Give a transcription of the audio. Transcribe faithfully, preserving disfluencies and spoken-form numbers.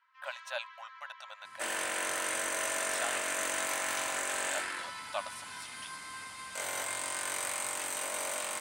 കളിച്ചാൽ ഉൾപ്പെടുത്തുമെന്ന് തടസ്സം സൃഷ്ടിച്ചു.